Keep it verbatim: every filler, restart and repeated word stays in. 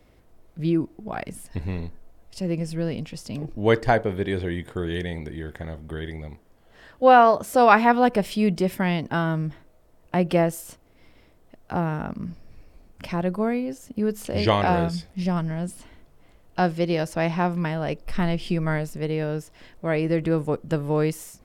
view-wise, mm-hmm. which I think is really interesting. What type of videos are you creating that you're kind of grading them? Well, so I have like a few different, um, I guess, um, categories, you would say. Genres. Um, genres of video. So I have my like kind of humorous videos where I either do a vo- the voice